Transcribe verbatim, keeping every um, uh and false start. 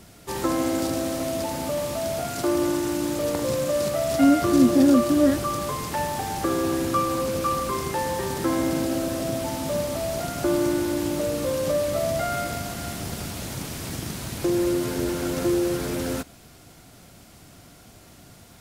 你很有劲。